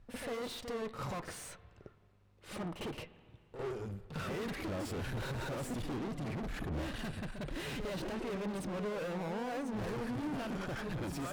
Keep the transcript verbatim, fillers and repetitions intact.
fälschte Crocs von Kick. Weltklasse. Hast dich hier richtig hübsch gemacht. Ja, ich dachte, ihr würdet das Motto, äh, oh, also,